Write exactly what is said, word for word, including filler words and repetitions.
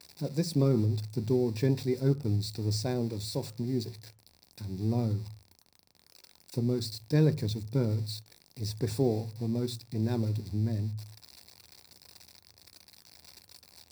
At this moment the door gently opens to the sound of soft music, and lo! the most delicate of birds is before the most enamoured of men.